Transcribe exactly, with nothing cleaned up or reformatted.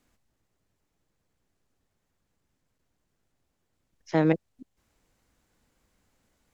فاهمة.